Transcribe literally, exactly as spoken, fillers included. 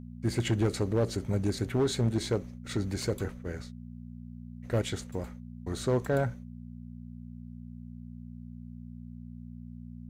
тысяча девятьсот двадцать на десять восемьдесят, шестьдесят эф пи эс. Качество высокое.